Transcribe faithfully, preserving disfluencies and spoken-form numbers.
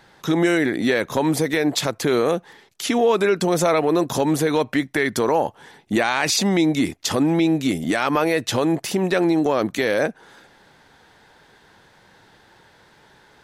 금요일, 예, 검색엔 차트, 키워드를 통해서 알아보는 검색어 빅데이터로 야신민기, 전민기, 야망의 전 팀장님과 함께